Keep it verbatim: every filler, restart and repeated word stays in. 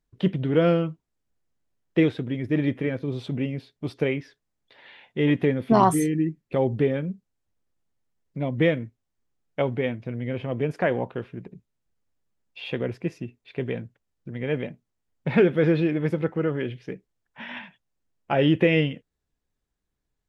Kip Duran, tem os sobrinhos dele, ele treina todos os sobrinhos, os três. Ele treina o filho Nossa. dele, que é o Ben. Não, Ben. É o Ben, se eu não me engano, chama Ben Skywalker, o filho dele. Agora eu esqueci, acho que é Ben. Se não me engano é Ben. depois, eu, depois eu procuro, eu vejo pra você. Aí tem